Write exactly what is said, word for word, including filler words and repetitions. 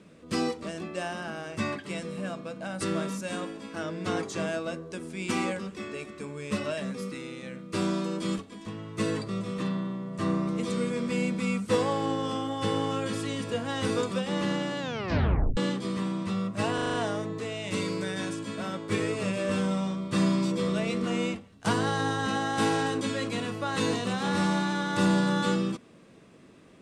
And I can't help but ask myself how much I let the fear take the wheel and steer. It really may be force is the help of air. How they mess up here. Lately I'm beginning to find that I